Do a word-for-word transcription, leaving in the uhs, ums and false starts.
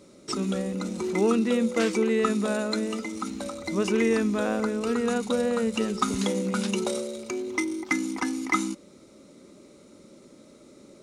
Fundi mpasulie mbawe, mpasulie mbawe, walila kweche msumeni.